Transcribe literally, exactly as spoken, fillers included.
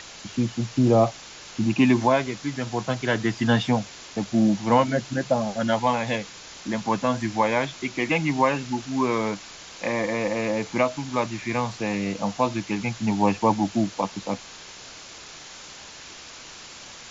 sur ce prix-là. Je dis que le voyage est plus important que la destination. C'est pour vraiment mettre, mettre en, en avant eh, l'importance du voyage. Et quelqu'un qui voyage beaucoup euh, eh, eh, eh, fera toute la différence eh, en face de quelqu'un qui ne voyage pas beaucoup. Parce que ça